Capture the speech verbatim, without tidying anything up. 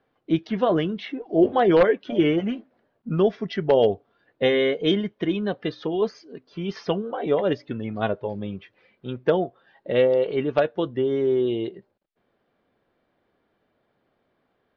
equivalente ou maior que ele no futebol. É, ele treina pessoas que são maiores que o Neymar atualmente. Então, é, ele vai poder